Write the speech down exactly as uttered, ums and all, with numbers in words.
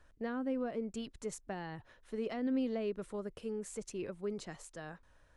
Now they were in deep despair, for the enemy lay before the king's city of Winchester.